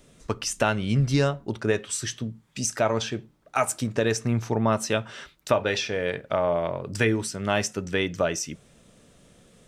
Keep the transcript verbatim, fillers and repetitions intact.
Пакистан и Индия, откъдето също изкарваше адски интересна информация. Това беше а, две хиляди и осемнадесета - две хиляди и двадесета